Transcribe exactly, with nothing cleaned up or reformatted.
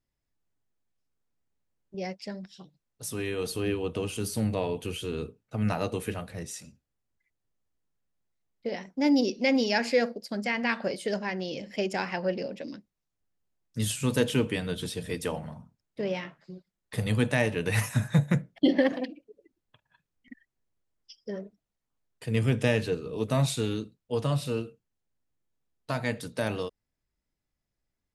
也正好。所以所以我都是送到，就是他们拿到都非常开心。对啊，那你那你要是从加拿大回去的话，你黑胶还会留着吗？你是说在这边的这些黑胶吗？对呀。肯定会带着的呀。是。肯定会带着的。我当时我当时大概只带了